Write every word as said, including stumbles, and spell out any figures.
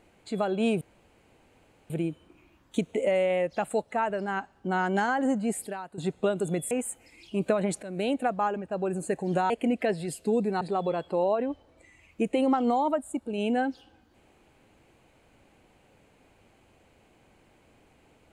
livre, que está é, focada na, na análise de extratos de plantas medicinais. Então a gente também trabalha o metabolismo secundário, técnicas de estudo e de laboratório. E tem uma nova disciplina